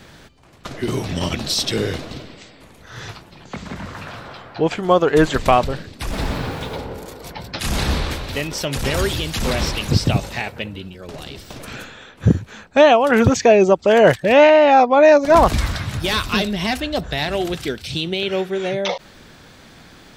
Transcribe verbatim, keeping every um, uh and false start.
You monster. What if your mother is your father? Then some very interesting stuff happened in your life. Hey, I wonder who this guy is up there. Hey, buddy, how's it going? Yeah, I'm having a battle with your teammate over there.